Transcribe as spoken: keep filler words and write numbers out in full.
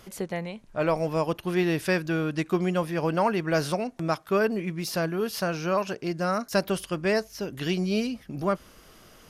cette année? Alors on va retrouver les fèves de, des communes environnantes, les blasons, Marconne, Uby-Saint-Leu, Saint-Georges, Hesdin, Saint-Austrebert, Grigny, Boin.